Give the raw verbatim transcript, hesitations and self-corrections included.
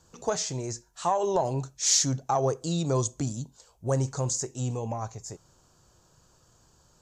The question is, how long should our emails be when it comes to email marketing?